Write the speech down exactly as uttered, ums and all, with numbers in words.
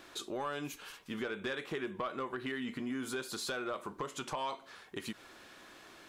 It's orange. You've got a dedicated button over here. You can use this to set it up for push to talk. If you